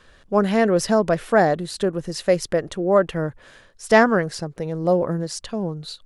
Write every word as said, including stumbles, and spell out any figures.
One hand was held by Fred, who stood with his face bent toward her, stammering something in low, earnest tones.